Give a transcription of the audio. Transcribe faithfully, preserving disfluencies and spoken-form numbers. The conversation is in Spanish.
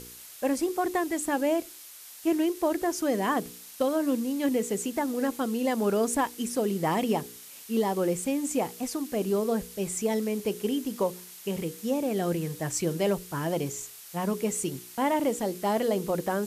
Pero es importante saber que no importa su edad, todos los niños necesitan una familia amorosa y solidaria, y la adolescencia es un periodo especialmente crítico que requiere la orientación de los padres. Claro que sí. Para resaltar la importancia